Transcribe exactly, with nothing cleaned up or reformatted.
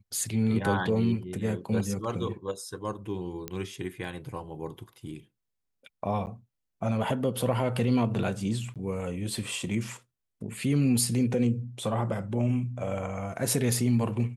الممثلين اللي انت قلتهم يعني اتجاه الكوميدي بس اكتر برضو يعني. بس برضو نور الشريف يعني دراما برضو كتير. اه، انا بحب بصراحة كريم عبد العزيز ويوسف الشريف. وفي ممثلين تاني بصراحة بحبهم، آه آسر ياسين برضو.